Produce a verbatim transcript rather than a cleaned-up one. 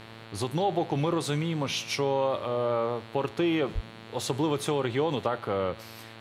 З одного боку, ми розуміємо, що е, порти, особливо цього регіону, так,